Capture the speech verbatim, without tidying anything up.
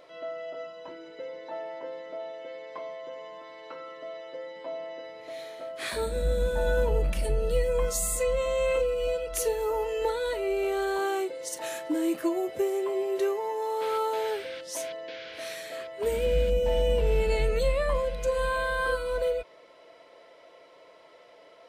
How can you see into my eyes like open doors, leading you down?